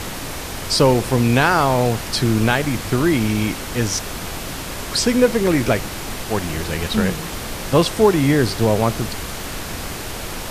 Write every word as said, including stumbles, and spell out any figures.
So from now to ninety-three is significantly like forty years, I guess, right? Mm-hmm. Those forty years, do I want them to